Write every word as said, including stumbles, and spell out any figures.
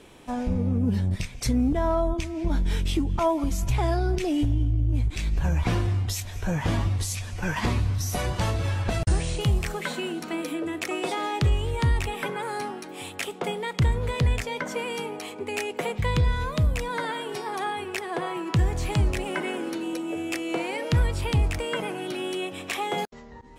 To know, you always tell me, perhaps, perhaps, perhaps. खुशी खुशी पहना तेरा दिया गहना, कितना कंगन जचे देख कलाई आई आई आई, तुझे मेरे लिए मुझे तेरे लिए है।